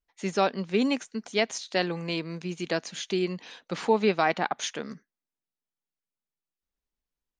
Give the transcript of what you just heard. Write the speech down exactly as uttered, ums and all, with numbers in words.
Sie sollten wenigstens jetzt Stellung nehmen, wie Sie dazu stehen, bevor wir weiter abstimmen.